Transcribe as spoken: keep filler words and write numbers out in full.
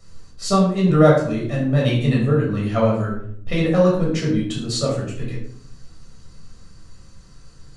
Some indirectly, and many inadvertently, however, paid eloquent tribute to the suffrage picket.